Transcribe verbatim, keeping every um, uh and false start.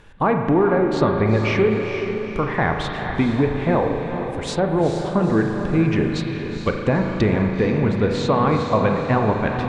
I blurt out something that should, perhaps, be withheld for several hundred pages, but that damn thing was the size of an elephant.